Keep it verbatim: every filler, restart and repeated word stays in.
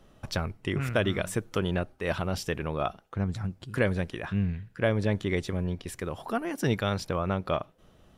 ちゃんっていうふたりがセットになって話してるのが、うん、クライムジャンキークライムジャンキーだ、うん、クライムジャンキーが一番人気ですけど、他のやつに関してはなんか